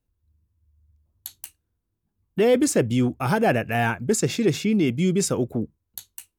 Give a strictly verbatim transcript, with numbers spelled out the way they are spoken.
Ɗaya bisa biyu a haɗa da ɗaya bisa shida shi ne biyu bisa uku.